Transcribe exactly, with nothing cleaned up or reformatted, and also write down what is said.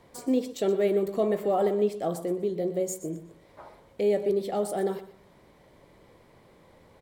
Nicht John Wayne und komme vor allem nicht aus dem wilden Westen. Eher bin ich aus einer